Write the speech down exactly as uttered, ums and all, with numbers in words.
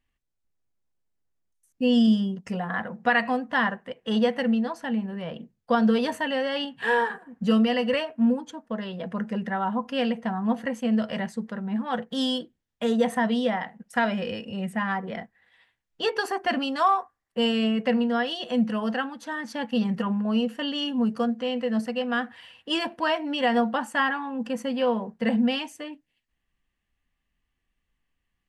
Sí, claro. Para contarte, ella terminó saliendo de ahí. Cuando ella salió de ahí, ¡ah! Yo me alegré mucho por ella, porque el trabajo que le estaban ofreciendo era súper mejor y ella sabía, ¿sabes?, en esa área. Y entonces terminó, eh, terminó ahí, entró otra muchacha que ya entró muy feliz, muy contenta, y no sé qué más. Y después, mira, no pasaron, qué sé yo, tres meses.